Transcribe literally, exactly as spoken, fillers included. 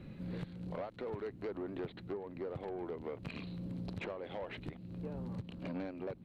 Well, I told Rick Goodwin just to go and get a hold of uh, Charlie Horsky. Yeah. And then let